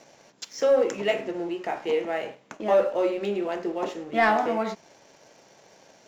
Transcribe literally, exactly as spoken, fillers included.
So you like the movie Garfield, right? Or or you mean you want to watch the movie Garfield?